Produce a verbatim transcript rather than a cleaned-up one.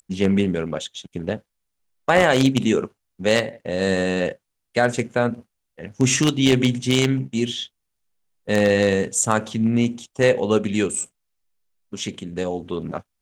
diyeceğimi bilmiyorum başka şekilde. Bayağı iyi biliyorum ve e, gerçekten e, huşu diyebileceğim bir e, sakinlikte olabiliyorsun bu şekilde olduğunda.